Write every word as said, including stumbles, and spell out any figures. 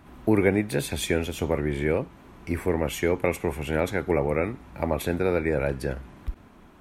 Organitza sessions de supervisió i formació per als professionals que col·laboren amb el Centre de Lideratge.